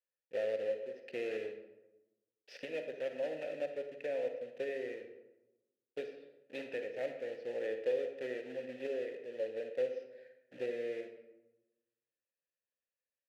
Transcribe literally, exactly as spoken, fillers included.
La verdad es que sí, a pesar, ¿no? Una, una plática bastante, pues, interesante sobre todo este mundillo de, de las ventas de